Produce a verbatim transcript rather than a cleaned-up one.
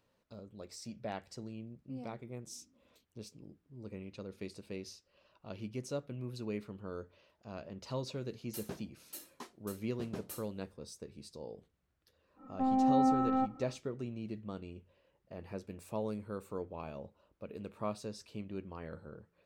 uh, like seat back to lean yeah. back against, just looking at each other face to face. Uh, he gets up and moves away from her uh, and tells her that he's a thief, revealing the pearl necklace that he stole. Uh, he tells her that he desperately needed money and has been following her for a while, but in the process came to admire her.